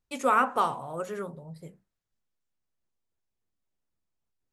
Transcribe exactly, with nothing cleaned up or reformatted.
鸡爪煲这种东西。